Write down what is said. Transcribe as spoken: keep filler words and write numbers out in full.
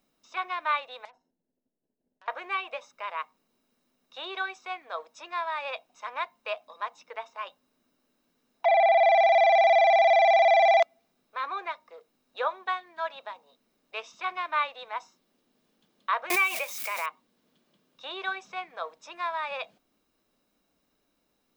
車が参ります。危ないですから、黄色い線の内側へ下がってお待ちください。まもなくよんばん乗り場に列車が参ります。危ないですから、黄色い線の内側へ